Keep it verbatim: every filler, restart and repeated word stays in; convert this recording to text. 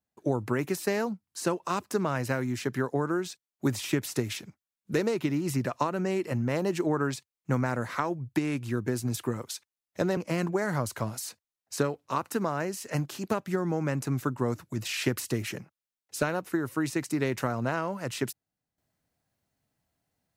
or break a sale, so optimize how you ship your orders with ShipStation. They make it easy to automate and manage orders no matter how big your business grows, and then and warehouse costs. So optimize and keep up your momentum for growth with ShipStation. Sign up for your free sixty-day trial now at Ships.